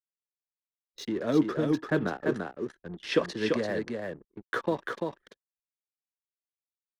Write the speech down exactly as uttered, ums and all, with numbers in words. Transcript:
She opened, she opened her, mouth, her mouth and shut it shut again, it again and coughed. coughed.